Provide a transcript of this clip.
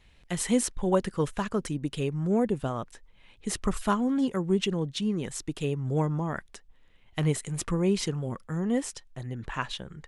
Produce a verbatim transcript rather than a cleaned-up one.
As his poetical faculty became more developed, his profoundly original genius became more marked, and his inspiration more earnest and impassioned.